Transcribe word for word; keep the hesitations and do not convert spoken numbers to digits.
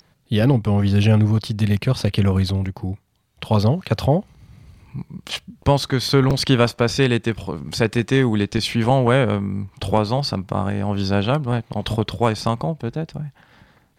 Yann, on peut envisager un nouveau titre des Lakers à quel horizon du coup ? Trois ans ? Quatre ans ? Je pense que selon ce qui va se passer l'été pro- cet été ou l'été suivant, ouais, euh, trois ans, ça me paraît envisageable. Ouais. Entre trois et cinq ans peut-être, ouais.